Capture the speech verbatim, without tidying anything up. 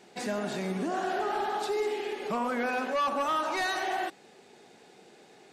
相信的勇气，超越过谎言。